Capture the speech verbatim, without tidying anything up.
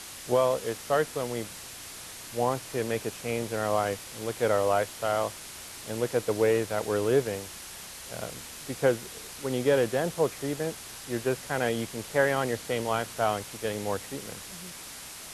Well, it starts when we want to make a change in our life and look at our lifestyle and look at the way that we're living. Um, because when you get a dental treatment, you're just kind of, you can carry on your same lifestyle and keep getting more treatment. Mm-hmm.